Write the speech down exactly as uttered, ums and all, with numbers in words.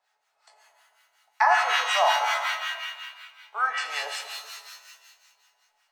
As a result, Bergius